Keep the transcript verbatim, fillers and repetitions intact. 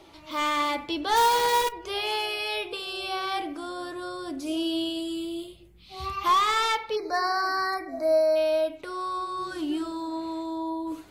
Happy birthday, dear Guruji. Happy birthday to you.